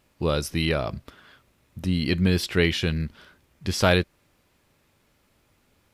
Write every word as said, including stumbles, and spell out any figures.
was the um, the administration decided